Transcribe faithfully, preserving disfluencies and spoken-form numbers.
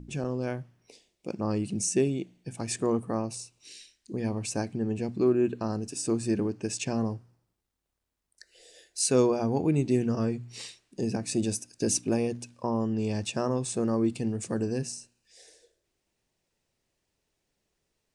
channel there. But now you can see, if I scroll across, we have our second image uploaded and it's associated with this channel. So uh, what we need to do now is actually just display it on the uh, channel. So now we can refer to this.